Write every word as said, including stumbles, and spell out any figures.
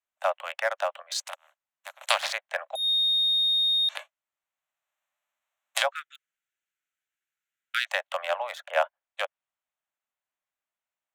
tautui kertautumista ja katosi sitten ku... Joka laiteettomia luiskia, jo...